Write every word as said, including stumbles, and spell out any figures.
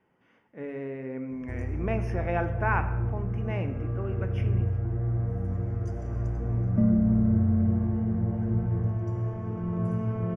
eh, immense realtà, continenti dove i vaccini